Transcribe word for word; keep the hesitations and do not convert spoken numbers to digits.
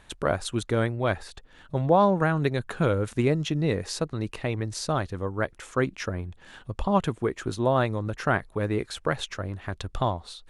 Express was going west, and while rounding a curve, the engineer suddenly came in sight of a wrecked freight train, a part of which was lying on the track where the express train had to pass.